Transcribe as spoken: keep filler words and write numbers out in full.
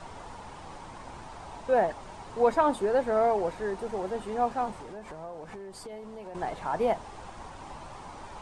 对，我上学的时候，我是就是我在学校上学的时候，我是先那个奶茶店，